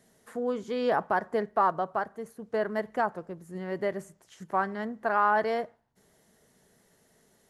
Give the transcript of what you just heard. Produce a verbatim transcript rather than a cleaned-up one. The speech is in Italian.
Fuji, a parte il pub, a parte il supermercato che bisogna vedere se ci fanno entrare.